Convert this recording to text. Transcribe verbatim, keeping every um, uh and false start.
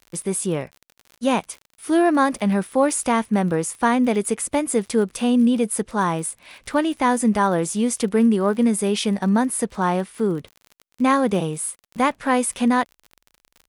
this year. Yet, Fleurimont and her four staff members find that it's expensive to obtain needed supplies, twenty thousand dollars used to bring the organization a month's supply of food. Nowadays, that price cannot